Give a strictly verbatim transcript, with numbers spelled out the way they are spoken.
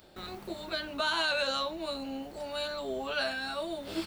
กูเป็นบ้าไปแล้วมึงกูไม่รู้แล้ว